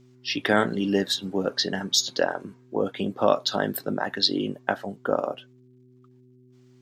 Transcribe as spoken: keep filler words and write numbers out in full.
She currently lives and works in Amsterdam, working part-time for the magazine Avant Garde.